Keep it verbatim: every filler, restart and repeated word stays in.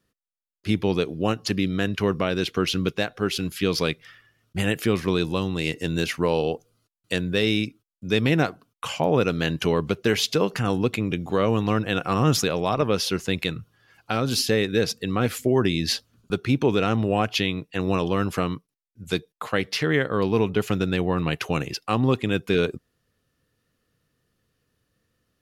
people that want to be mentored by this person, but that person feels like, man, it feels really lonely in this role. And they, they may not call it a mentor, but they're still kind of looking to grow and learn. And honestly, a lot of us are thinking, I'll just say this, in my forties, the people that I'm watching and want to learn from, the criteria are a little different than they were in my twenties. I'm looking at the